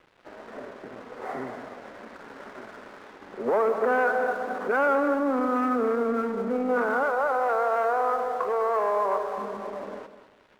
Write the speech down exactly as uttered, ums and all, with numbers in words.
وكأسا